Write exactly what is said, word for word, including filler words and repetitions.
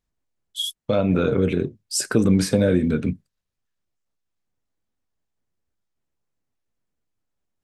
Ben de öyle sıkıldım, bir seni arayayım dedim.